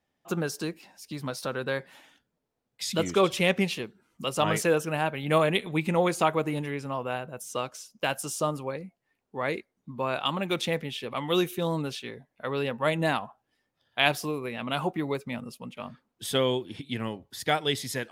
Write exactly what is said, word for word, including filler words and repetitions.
optimistic. Excuse my stutter there. Excused. Let's go championship. That's I'm right. gonna say that's gonna happen. You know, and it, we can always talk about the injuries and all that. That sucks. That's the Suns' way, right? But I'm gonna go championship. I'm really feeling this year. I really am right now. I absolutely am, and I hope you're with me on this one, John. So, you know, Scott Lacey said